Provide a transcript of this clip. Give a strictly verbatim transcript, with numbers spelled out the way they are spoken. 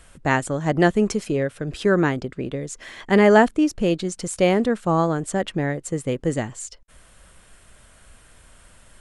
Basil had nothing to fear from pure-minded readers, and I left these pages to stand or fall on such merits as they possessed.